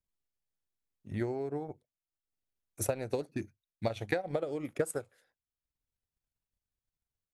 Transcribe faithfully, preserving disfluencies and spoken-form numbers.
يورو ثانية أنت قُلت ما عشان كده عمّال أقول كاس